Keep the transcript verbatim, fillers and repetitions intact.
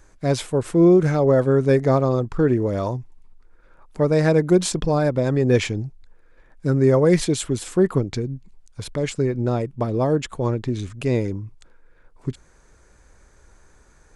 As for food, however, they got on pretty well, for they had a good supply of ammunition, and the oasis was frequented, especially at night, by large quantities of game, which